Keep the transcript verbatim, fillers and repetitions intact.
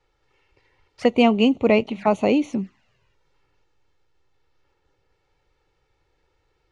Você tem alguém por aí que faça isso?